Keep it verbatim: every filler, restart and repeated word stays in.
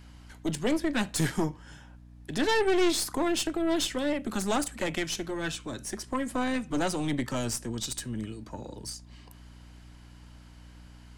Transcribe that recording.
Which brings me back to, did I really score Sugar Rush right? Because last week I gave Sugar Rush, what, six point five? But that's only because there was just too many loopholes.